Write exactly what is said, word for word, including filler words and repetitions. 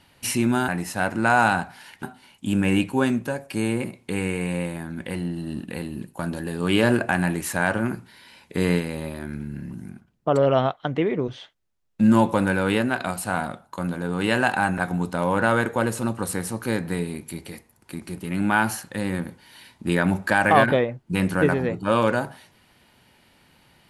analizarla y me di cuenta que eh, el- el- cuando le doy al analizar, eh, Para lo de los antivirus. no, cuando le doy a, na- o sea, cuando le doy a la, a la computadora a ver cuáles son los procesos que, de- que, que- que- que tienen más, eh, digamos, Ah, ok. carga dentro de Sí, la sí, sí. computadora,